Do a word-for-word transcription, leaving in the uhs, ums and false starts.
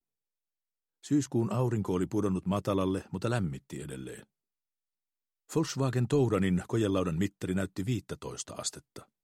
Syyskuun aurinko oli pudonnut matalalle, mutta lämmitti edelleen. Volkswagen Touranin kojelaudan mittari näytti viisitoista astetta.